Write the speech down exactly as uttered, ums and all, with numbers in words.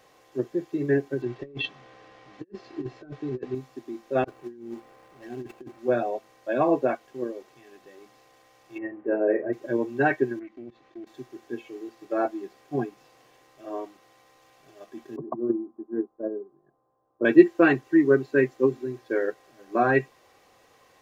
for a fifteen minute presentation. This is something that needs to be thought through and understood well by all doctoral candidates, and uh, I, I am not going to reduce it to a superficial list of obvious points, um, uh, because it really deserves better than that. But I did find three websites. Those links are, are live.